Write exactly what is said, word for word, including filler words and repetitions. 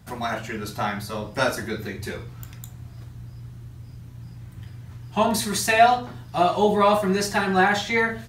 from last year this time, so that's a good thing too. Homes for sale uh, overall from this time last year,